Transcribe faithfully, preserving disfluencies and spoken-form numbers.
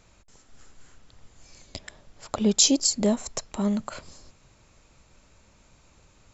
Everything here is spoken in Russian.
включить дафт панк